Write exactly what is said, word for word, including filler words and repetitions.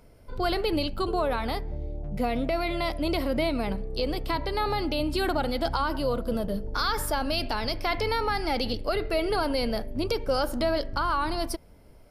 പുലമ്പി നിൽക്കുമ്പോഴാണ് ഖണ്ഡവേലിന് നിന്റെ ഹൃദയം വേണം എന്ന് കാറ്റനാമാൻ ഡെൻജിയോട് പറഞ്ഞത് ആകെ ഓർക്കുന്നത്. ആ സമയത്താണ് കാറ്റനാമാനരികിൽ ഒരു പെണ്ണ് വന്നു എന്ന് നിന്റെ കേഴ്സ് ഡെവിൾ ആ ആണി വെച്ച്